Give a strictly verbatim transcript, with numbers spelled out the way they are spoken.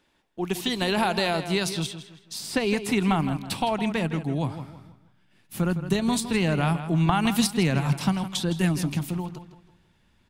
Och det fina i det här är att Jesus säger till mannen, ta din bädd och gå. För att demonstrera och manifestera att han också är den som kan förlåta.